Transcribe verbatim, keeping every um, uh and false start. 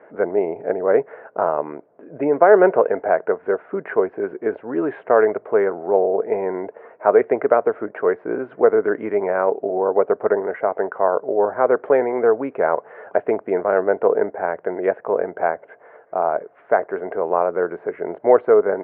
than me anyway, um, the environmental impact of their food choices is really starting to play a role in how they think about their food choices, whether they're eating out or what they're putting in their shopping cart or how they're planning their week out. I think the environmental impact and the ethical impact uh, factors into a lot of their decisions, more so than